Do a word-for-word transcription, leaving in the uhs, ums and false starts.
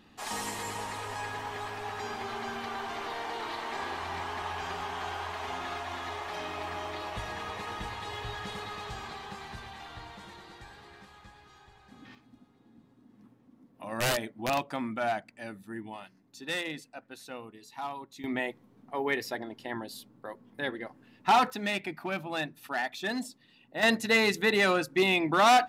All right, welcome back, everyone. Today's episode is how to make, oh, wait a second, the camera's broke. There we go. How to make equivalent fractions. And today's video is being brought